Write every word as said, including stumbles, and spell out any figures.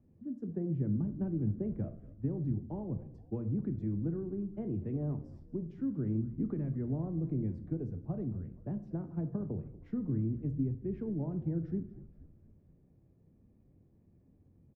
Even some things you might not even think of. They'll do all of it, while you could do literally anything else. With TruGreen, you could have your lawn looking as good as a putting green. That's not hyperbole. TruGreen is the official lawn care treatment.